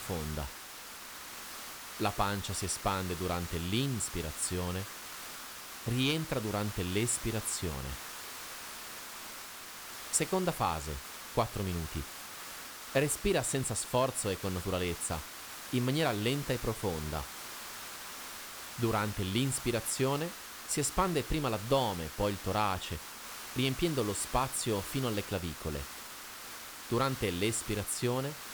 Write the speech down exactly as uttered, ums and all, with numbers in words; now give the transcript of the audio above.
profonda. La pancia si espande durante l'inspirazione, rientra durante l'espirazione. Seconda fase, quattro minuti. Respira senza sforzo e con naturalezza, in maniera lenta e profonda. Durante l'inspirazione si espande prima l'addome, poi il torace, riempiendo lo spazio fino alle clavicole. Durante l'espirazione